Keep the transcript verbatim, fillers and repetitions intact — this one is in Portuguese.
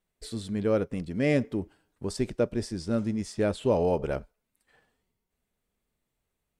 melhor atendimento, você que está precisando iniciar a sua obra.